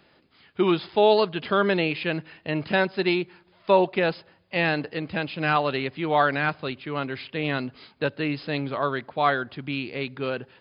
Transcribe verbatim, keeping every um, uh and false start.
who is full of determination, intensity, focus, and intentionality. If you are an athlete, you understand that these things are required to be a good